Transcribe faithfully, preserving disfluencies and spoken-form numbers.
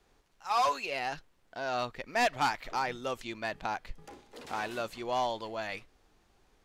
Oh yeah. Uh, okay, Medpack. I love you, Medpack. I love you all the way.